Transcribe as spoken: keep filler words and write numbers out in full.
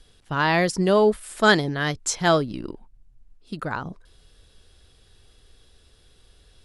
"Fire's no funnin', I tell you," he growled.